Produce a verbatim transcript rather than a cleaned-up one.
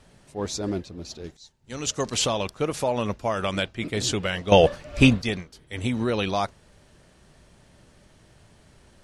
force them into mistakes. Jonas Korpisalo could have fallen apart on that P K Subban goal. He didn't, and he really locked